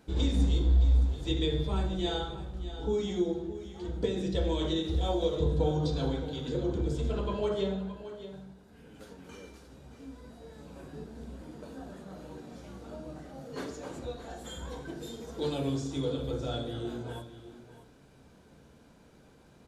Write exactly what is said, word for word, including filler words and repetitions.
hizi zimefanya huyu kipenzi cha Mawajireti au tofauti na wengine. Hebu tumsifa namba moja. Unaruhusiwa tafadhali.